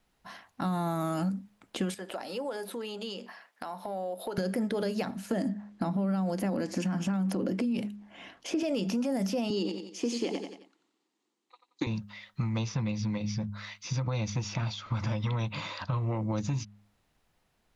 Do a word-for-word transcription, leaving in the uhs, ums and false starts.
嗯，就是转移我的注意力，然后获得更多的养分，然后让我在我的职场上走得更远。谢谢你今天的建议，谢谢。对，嗯，没事没事没事，其实我也是瞎说的，因为呃我我自己。